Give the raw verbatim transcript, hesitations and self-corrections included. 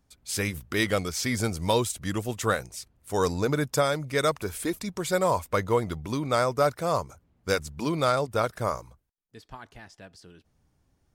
Save big on the season's most beautiful trends. For a limited time, get up to fifty percent off by going to Blue Nile dot com. That's Blue Nile dot com. This podcast episode is